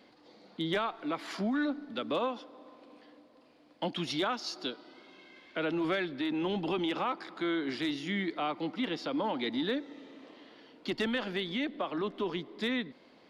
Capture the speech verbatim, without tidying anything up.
Il y a la foule, d'abord, enthousiaste à la nouvelle des nombreux miracles que Jésus a accomplis récemment en Galilée, qui est émerveillée par l'autorité